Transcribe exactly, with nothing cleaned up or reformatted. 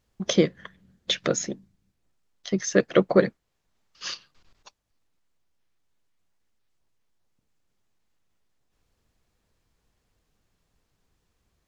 O quê? Tipo assim, o que que você procura?